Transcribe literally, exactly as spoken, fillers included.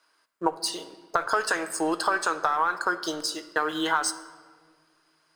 目前特區政府推進大灣區建設有以下